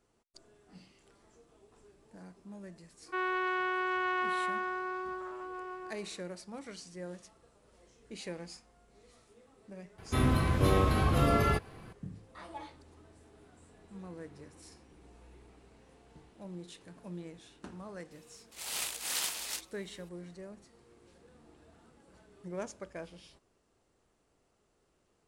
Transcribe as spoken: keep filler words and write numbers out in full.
Так, молодец. Еще. А еще раз можешь сделать? Еще раз. Давай. Молодец. Умничка. Умеешь. Молодец. Что еще будешь делать? Глаз покажешь?